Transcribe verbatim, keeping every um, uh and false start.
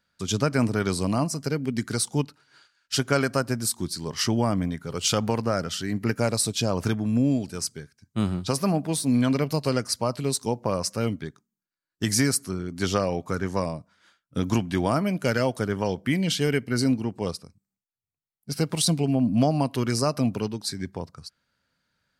Societatea între rezonanță trebuie de crescut și calitatea discuțiilor, și oamenii, căroci, și abordarea, și implicarea socială. Trebuie multe aspecte. Uh-huh. Și asta m-a pus, mi-a îndreptat alea cu spatele, zic, opa, stai un pic. Există deja o careva grup de oameni care au careva opinii și eu reprezint grupul ăsta. Este pur și simplu m-am maturizat în producție de podcast.